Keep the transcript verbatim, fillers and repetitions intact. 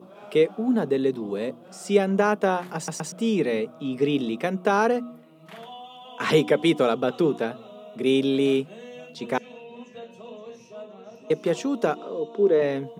che una delle due sia andata a sentire i grilli cantare. Hai capito la battuta? Grilli, ci ca... Ti è piaciuta oppure